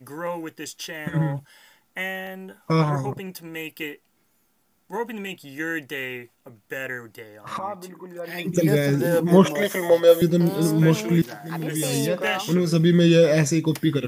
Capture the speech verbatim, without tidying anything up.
grow with this channel, and uh, we're hoping to make it. We're hoping to make your day a better day on YouTube. Most likely, मैं अभी तो most likely मैं अभी मैं ऐसे ही copy कर